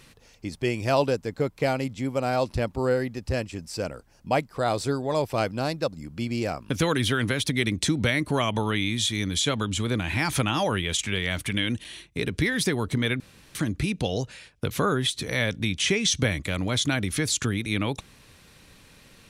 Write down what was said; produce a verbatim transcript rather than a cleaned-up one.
He's being held at the Cook County Juvenile Temporary Detention Center. Mike Krauser, one oh five point nine W B B M. Authorities are investigating two bank robberies in the suburbs within a half an hour yesterday afternoon. It appears they were committed by different people. The first at the Chase Bank on West ninety-fifth Street in Oakland.